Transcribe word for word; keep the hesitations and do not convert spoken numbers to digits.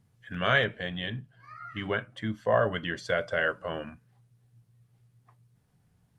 In my opinion, you went too far with your satire poem.